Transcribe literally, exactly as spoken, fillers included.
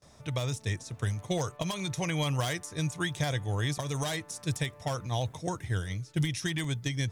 by the state Supreme Court. Among the twenty-one rights in three categories are the rights to take part in all court hearings, to be treated with dignity